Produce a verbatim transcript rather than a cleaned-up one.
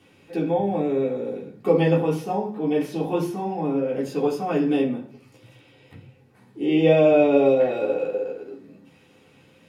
Exactement euh, comme elle ressent, comme elle se ressent, euh, elle se ressent elle-même. Et euh,